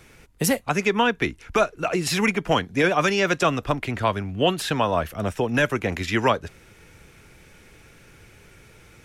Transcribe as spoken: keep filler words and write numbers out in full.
Is it? I think it might be. But it's a really good point. The, I've only ever done the pumpkin carving once in my life, and I thought never again, because you're right. The